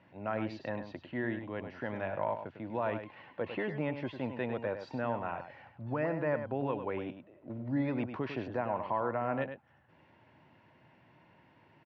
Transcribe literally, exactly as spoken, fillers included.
nice and secure. You can go ahead and trim that off if you like. But here's the interesting thing with that Snell knot. When that bullet weight really pushes down hard on it,